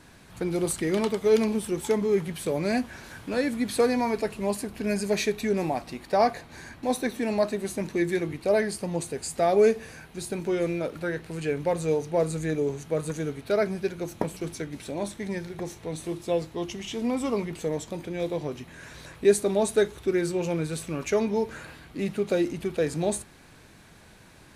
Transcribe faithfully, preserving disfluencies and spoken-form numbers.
fenderowskiego, no to kolejną konstrukcją były gibsony. No i w Gibsonie mamy taki mostek, który nazywa się Tunomatic, tak? Mostek Tunomatic występuje w wielu gitarach, jest to mostek stały, występuje on, tak jak powiedziałem, bardzo, w, bardzo wielu, w bardzo wielu gitarach, nie tylko w konstrukcjach gibsonowskich, nie tylko w konstrukcjach oczywiście z menzurą gibsonowską, to nie o to chodzi. Jest to mostek, który jest złożony ze strunociągu i tutaj, i tutaj z most.